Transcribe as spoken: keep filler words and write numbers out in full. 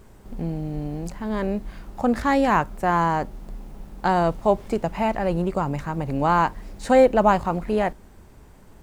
อืมถ้างั้นคนไข้อยากจะเอ่อพบจิตแพทย์อะไรงี้ดีกว่าไหมคะหมายถึงว่าช่วยระบายความเครียด